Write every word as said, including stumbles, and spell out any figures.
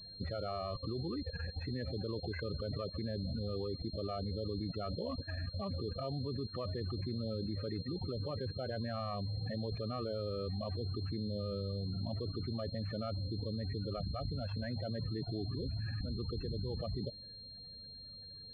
seara clubului, cine este deloc ușor pentru a ține o echipă la nivelul Ligii a doua. Absolut, am văzut poate puțin diferit lucrurile, poate starea mea emoțională a fost puțin, am fost puțin mai tensionat după meciul de la Slatina și înaintea meciului cu Cluj, pentru că cele două partide